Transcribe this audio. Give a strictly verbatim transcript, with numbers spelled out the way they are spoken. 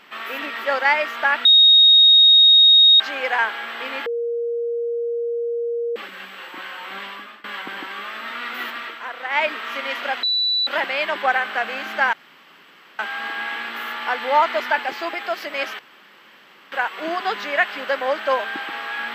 Inizieresta gira. Iniz a rail, sinistra tre meno, quaranta vista. Al vuoto, stacca subito, sinistra uno, gira, chiude molto.